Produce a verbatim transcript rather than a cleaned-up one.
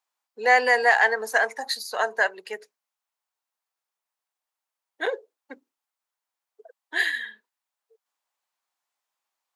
لا لا لا، أنا ما سألتكش السؤال ده قبل كده.